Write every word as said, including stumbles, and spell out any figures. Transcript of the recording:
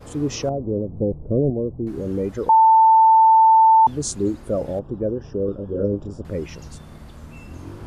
After the chagrin of both Colonel Murphy and Major the sloop fell altogether short of their anticipations.